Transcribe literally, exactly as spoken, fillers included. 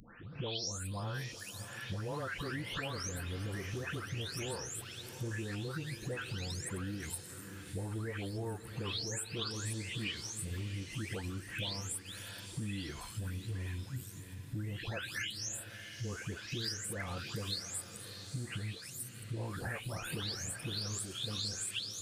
Go online and run up to each one of them in the ridiculousness world. There'll be a living testimony for you. While we have a world so desperately needs you, and we need people to respond to you, and, and we have touched what the Spirit of God so that you can, Lord, help us to know this